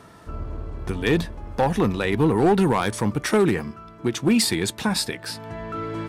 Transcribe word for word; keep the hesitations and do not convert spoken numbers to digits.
The lid, bottle and label are all derived from petroleum, which we see as plastics.